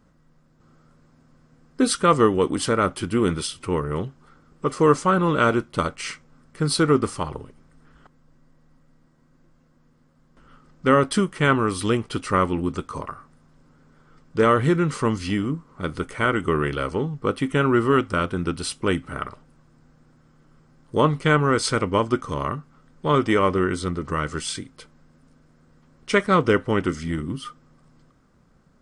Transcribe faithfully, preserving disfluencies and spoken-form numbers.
This covers what we set out to do in this tutorial, but for a final added touch, consider the following. There are two cameras linked to travel with the car. They are hidden from view at the category level, but you can revert that in the display panel. One camera is set above the car, while the other is in the driver's seat. Check out their point of views,